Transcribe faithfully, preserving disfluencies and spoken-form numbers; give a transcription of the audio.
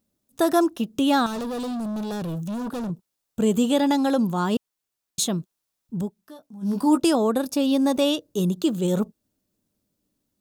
പുസ്തകം കിട്ടിയ ആളുകളിൽ നിന്നുള്ള റിവ്യൂകളും പ്രതികരണങ്ങളും വായിച്ച ശേഷം ബുക്ക് മുൻകൂട്ടി ഓർഡർ ചെയ്യുന്നതേ എനിക്ക് വെറുപ്പ്.